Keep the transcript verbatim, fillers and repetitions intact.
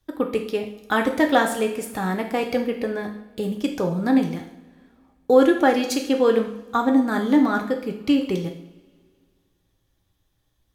കുട്ടിക്ക് അടുത്ത ക്ലാസ്സിലേക്ക് സ്ഥാനക്കയറ്റം കിട്ടുന്ന എനിക്ക് തോന്നണില്ല. ഒരു പരീക്ഷയ്ക്ക് പോലും അവന് നല്ല മാർക്ക് കിട്ടിയിട്ടില്ല.